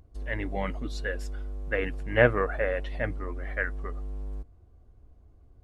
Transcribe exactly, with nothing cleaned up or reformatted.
Anyone who says they've never had hamburger helper.